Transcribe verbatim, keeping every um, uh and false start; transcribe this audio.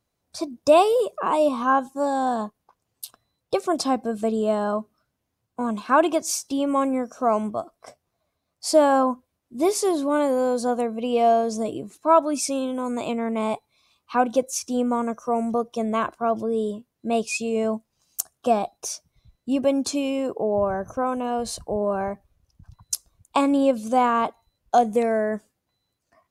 Today I have a different type of video on how to get Steam on your Chromebook. So this is one of those other videos that you've probably seen on the internet, how to get Steam on a Chromebook, and that probably makes you get Ubuntu or Khronos or any of that other